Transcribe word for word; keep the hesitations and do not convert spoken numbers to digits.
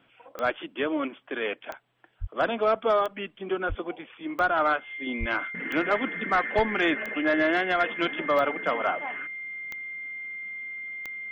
vachidemonstrata vanenge vapa vabiti ndonase kuti simba ravasina. Ndinoda kuti macomrades kunyanya nyanya vachinotimba vari kutaura.